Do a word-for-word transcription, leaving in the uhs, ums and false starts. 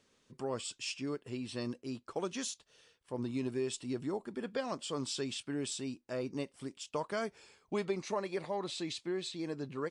Bryce Stewart, he's an ecologist from the University of York. A bit of balance on Seaspiracy, a Netflix doco. We've been trying to get hold of Seaspiracy into the direct